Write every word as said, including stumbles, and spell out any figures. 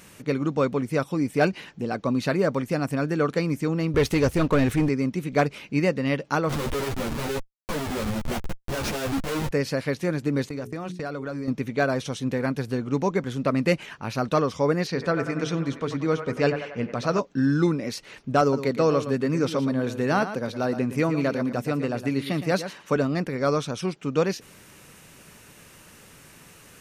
que el Grupo de Policía Judicial de la Comisaría de Policía Nacional de Lorca inició una investigación con el fin de identificar y detener a los autores del robo. Diferentes gestiones de investigación se ha logrado identificar a esos integrantes del grupo que presuntamente asaltó a los jóvenes, estableciéndose un dispositivo especial el pasado lunes. Dado que todos los detenidos son menores de edad, tras la detención y la tramitación de las diligencias, fueron entregados a sus tutores.